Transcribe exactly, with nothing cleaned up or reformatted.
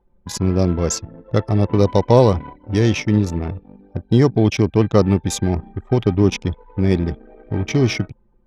На Донбассе. Как она туда попала, я еще не знаю. От нее получил только одно письмо и фото дочки Нелли. Получил еще